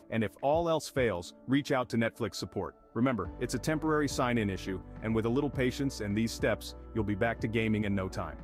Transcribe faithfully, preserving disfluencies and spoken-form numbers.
And if all else fails, reach out to Netflix support. Remember, it's a temporary sign-in issue, and with a little patience and these steps, you'll be back to gaming in no time.